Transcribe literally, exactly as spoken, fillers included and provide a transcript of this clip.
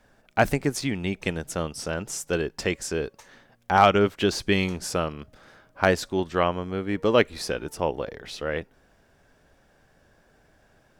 I think it's unique in its own sense that it takes it out of just being some high school drama movie. But like you said, it's all layers, right?